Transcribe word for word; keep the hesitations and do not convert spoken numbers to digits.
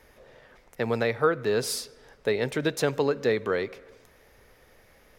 And when they heard this, they entered the temple at daybreak